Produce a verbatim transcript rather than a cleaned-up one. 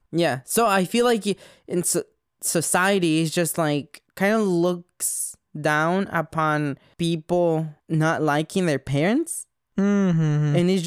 Yeah, so I feel like in so society, it's just like kind of looks down upon people not liking their parents. Mm-hmm. And it's